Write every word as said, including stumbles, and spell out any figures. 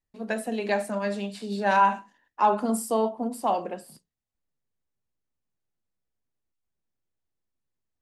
dessa ligação a gente já alcançou com sobras.